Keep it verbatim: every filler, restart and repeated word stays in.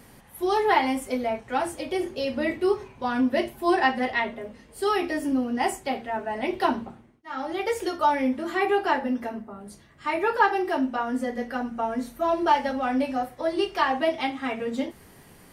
four valence electrons, it is able to bond with four other atoms. So it is known as tetravalent compound. Now let us look on into hydrocarbon compounds. Hydrocarbon compounds are the compounds formed by the bonding of only carbon and hydrogen.